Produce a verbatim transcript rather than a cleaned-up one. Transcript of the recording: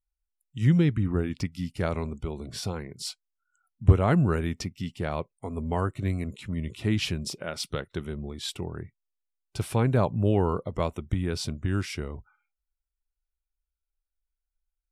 You may be ready to geek out on the building science, but I'm ready to geek out on the marketing and communications aspect of Emily's story. To find out more about the B S and Beer Show,